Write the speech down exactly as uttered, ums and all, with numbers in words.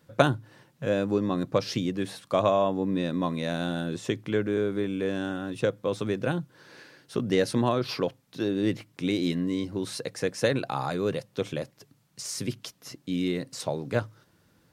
eh, hvor mange par ski du skal ha, hvor mange sykler du vil eh, kjøpe og så videre. Så det som har slått virkelig inn i, hos X X L er jo rett og slett svikt i salget.